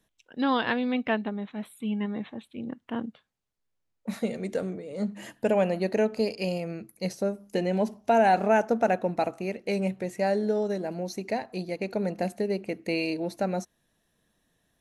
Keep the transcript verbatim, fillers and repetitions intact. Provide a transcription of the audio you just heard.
No, a mí me encanta, me fascina, me fascina tanto. Ay, a mí también. Pero bueno, yo creo que em, esto tenemos para rato para compartir, en especial lo de la música, y ya que comentaste de que te gusta más